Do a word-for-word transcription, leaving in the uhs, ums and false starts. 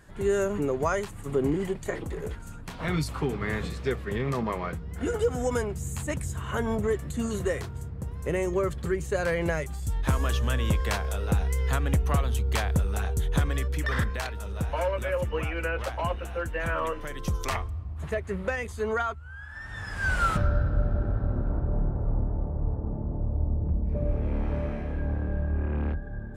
Yeah, and the wife of a new detective. Emma's cool, man. She's different. You don't know my wife. You give a woman six hundred Tuesdays. It ain't worth three Saturday nights. How much money you got? A lot. How many problems you got? A lot. How many people that doubted? A lot. All available units, officer down. Pray that you flop. Detective Banks en route.